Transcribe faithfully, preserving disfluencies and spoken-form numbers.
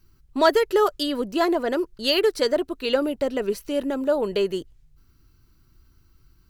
మొదట్లో ఈ ఉద్యానవనం ఏడు చదరపు కిలోమీటర్ల విస్తీర్ణంలో ఉండేది.